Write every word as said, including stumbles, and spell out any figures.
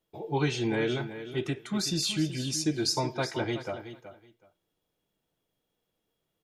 originels étaient tous issus du lycée de Santa Clarita.